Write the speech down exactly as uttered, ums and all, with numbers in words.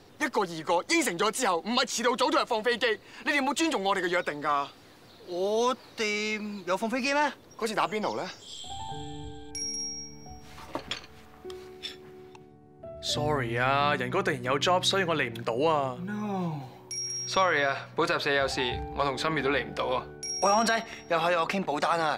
一個二個應承咗之後，唔係遲到早都係放飛機。你哋有冇尊重我哋嘅約定㗎？我哋有放飛機咩？嗰次打邊爐咧 ？Sorry 啊，人哥突然有 job， 所以我嚟唔到啊。No，Sorry 啊，補習社有事，我同心月都嚟唔到啊。喂，安仔，又喺度傾保單啊！